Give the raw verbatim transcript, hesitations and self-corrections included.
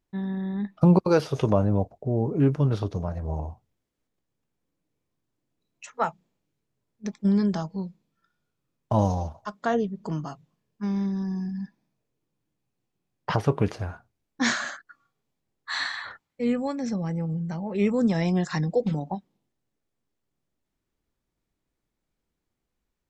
음, 한국에서도 많이 먹고, 일본에서도 많이 먹어. 초밥. 근데 볶는다고? 어, 닭갈비 볶음밥. 음, 다섯 글자야. 일본에서 많이 먹는다고? 일본 여행을 가면 꼭 먹어?